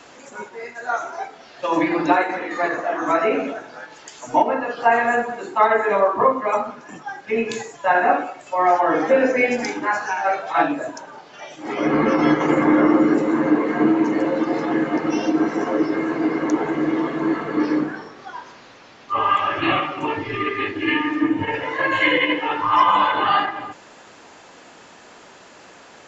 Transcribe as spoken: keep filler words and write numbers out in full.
So we would like to request everybody a moment of silence to start with our program. Please stand up for our Philippine National Anthem.